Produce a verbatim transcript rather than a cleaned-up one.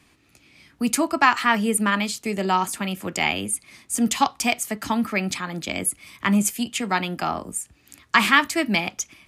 We talk about how he has managed through the last twenty-four days, some top tips for conquering challenges, and his future running goals. I have to admit,